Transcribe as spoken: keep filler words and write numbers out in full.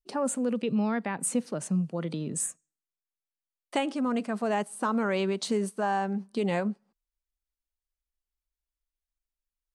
tell us a little bit more about syphilis and what it is. Thank you, Monica, for that summary, which is, um, you know,